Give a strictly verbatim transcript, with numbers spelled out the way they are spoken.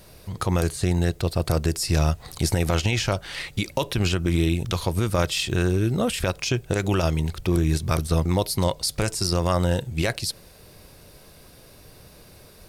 komercyjny, to ta tradycja jest najważniejsza i o tym, żeby jej dochowywać, no, świadczy regulamin, który jest bardzo mocno sprecyzowany, w jaki sposób